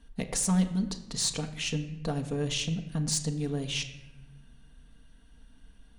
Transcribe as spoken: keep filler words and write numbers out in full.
excitement, distraction, diversion, and stimulation.